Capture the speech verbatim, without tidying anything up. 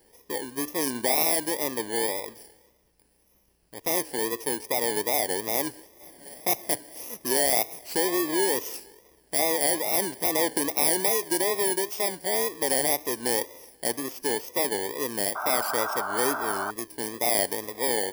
that between God and the world. Well, thankfully, the church got over that, amen? Yeah, so we wish. I, I'm kind of hoping I might get over it at some point, but I have to admit, I do still struggle in that process of wavering between God and the world.